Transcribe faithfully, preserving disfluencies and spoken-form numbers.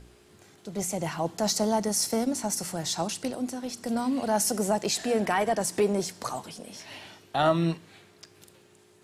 Du bist ja der Hauptdarsteller des Films. Hast du vorher Schauspielunterricht genommen oder hast du gesagt, ich spiele einen Geiger, das bin ich, brauche ich nicht? Ähm,